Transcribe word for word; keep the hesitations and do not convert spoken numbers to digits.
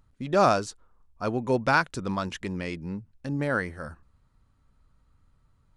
If he does, I will go back to the Munchkin Maiden and marry her.